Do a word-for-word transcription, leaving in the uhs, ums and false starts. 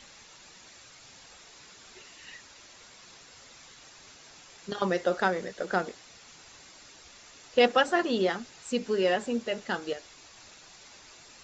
No, me toca a mí, me toca a mí. ¿Qué pasaría si pudieras intercambiar